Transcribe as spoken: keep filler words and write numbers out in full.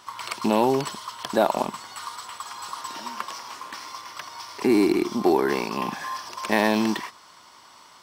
No, that one. Eh, boring. And